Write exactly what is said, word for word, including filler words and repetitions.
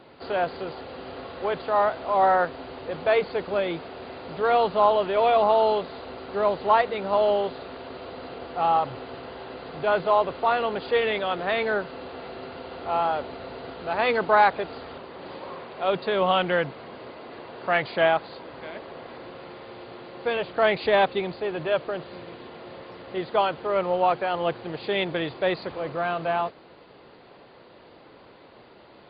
processes, which are, are it basically drills all of the oil holes, drills lightning holes, uh, does all the final machining on hanger, uh, the hanger brackets, oh two hundred crankshafts. Okay. Finished crankshaft, you can see the difference. He's gone through, and we'll walk down and look at the machine, but he's basically ground out.